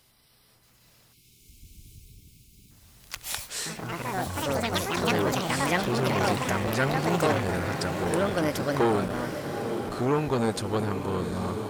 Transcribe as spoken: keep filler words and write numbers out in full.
낭장 낭장 그런 거네 저번에 그런 거네 저번에 한번